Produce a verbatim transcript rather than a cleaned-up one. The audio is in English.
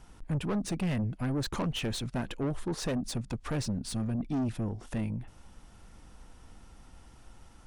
And once again I was conscious of that awful sense of the presence of an evil thing.